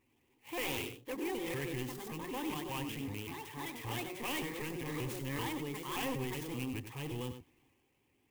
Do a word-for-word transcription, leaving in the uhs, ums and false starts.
Hey, the real trick is somebody watching me. Hi, friends or listeners. I was singing the title of